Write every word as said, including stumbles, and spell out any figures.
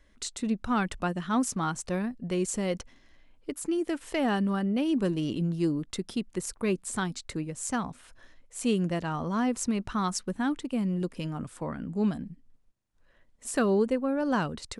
To depart by the housemaster, they said, "It's neither fair nor neighbourly in you to keep this great sight to yourself, seeing that our lives may pass without again looking on a foreign woman." So they were allowed to